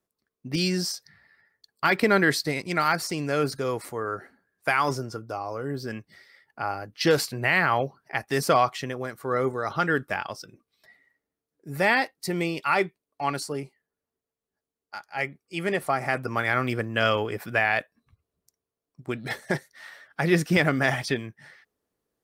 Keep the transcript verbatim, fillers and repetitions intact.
these, I can understand, you know, I've seen those go for thousands of dollars. And uh, just now at this auction, it went for over a hundred thousand. That to me, I honestly, I, I even if I had the money, I don't even know if that would, I just can't imagine